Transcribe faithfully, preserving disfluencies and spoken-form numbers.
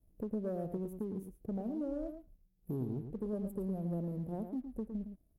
Det kan være, det kan ske på mange måder. Mm. Det kan måske ikke engang være med en partner. Det kan